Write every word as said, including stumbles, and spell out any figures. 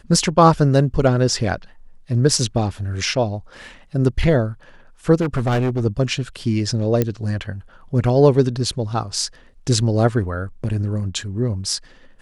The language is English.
Mister Boffin then put on his hat, and Missus Boffin her shawl, and the pair, further provided with a bunch of keys and a lighted lantern, went all over the dismal house, dismal everywhere but in their own two rooms,